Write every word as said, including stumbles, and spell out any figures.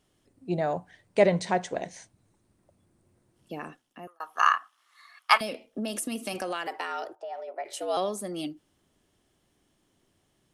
you know, get in touch with. Yeah, I love that. And it makes me think a lot about daily rituals and the